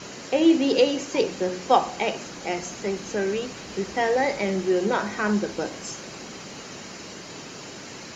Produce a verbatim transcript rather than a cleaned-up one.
A V A said the fog acts as sensory repellent and will not harm the birds.